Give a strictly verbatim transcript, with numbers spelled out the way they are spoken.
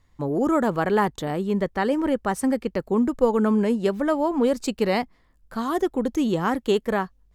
நம்ம ஊரோட வரலாற்ற இந்த தலைமுறை பசங்க கிட்ட கொண்டு போகணும்னு எவ்வளவோ முயற்சிக்கிறேன். காது குடுத்து யார் கேக்கறா?